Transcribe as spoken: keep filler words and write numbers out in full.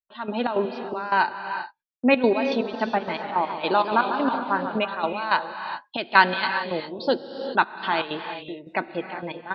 ทำให้เรารู้สึกว่าไม่รู้ว่าชีวิตจะไปไหนต่อไหนลองเล่าให้หมอฟังได้ไหมคะว่าเหตุการณ์เนี้ยหนูรู้สึกแบบใครหรือกับเหตุการณ์ไหนบ้าง